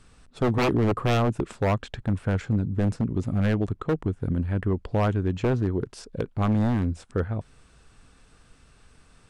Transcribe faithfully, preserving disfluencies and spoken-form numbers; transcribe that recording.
So great were the crowds that flocked to confession that Vincent was unable to cope with them and had to apply to the Jesuits at Amiens for help.